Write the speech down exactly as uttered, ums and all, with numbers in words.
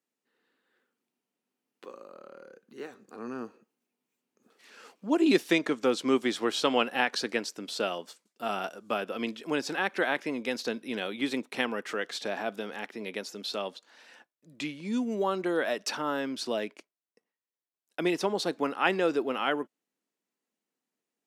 But, yeah, I don't know. What do you think of those movies where someone acts against themselves? Uh, by the, I mean, when it's an actor acting against, an, you know, using camera tricks to have them acting against themselves, do you wonder at times, like, I mean, it's almost like when I know that when I